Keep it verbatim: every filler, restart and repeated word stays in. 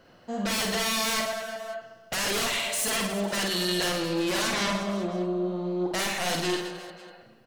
بلى أيحسب أن لم يره